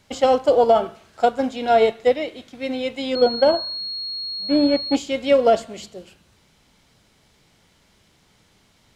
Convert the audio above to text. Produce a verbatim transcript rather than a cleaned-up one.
altmış altı olan kadın cinayetleri iki bin yedi yılında bin yetmiş yediye ulaşmıştır.